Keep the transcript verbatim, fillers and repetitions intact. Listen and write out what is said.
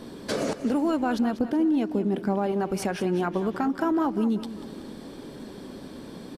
Другое важное пытанне, якое меркавалі на пасяджэнні аблвыканкама, вынікі